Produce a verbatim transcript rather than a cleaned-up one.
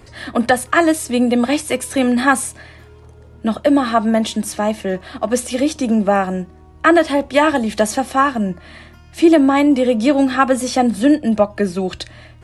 Und das alles wegen dem rechtsextremen Hass. Noch immer haben Menschen Zweifel, ob es die Richtigen waren. Anderthalb Jahre lief das Verfahren. Viele meinen, die Regierung habe sich einen Sündenbock gesucht.